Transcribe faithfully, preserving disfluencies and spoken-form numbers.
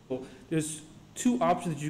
There's two options that you